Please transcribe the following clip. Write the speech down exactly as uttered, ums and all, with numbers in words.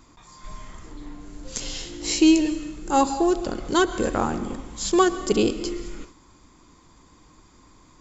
фильм охота на пиранью смотреть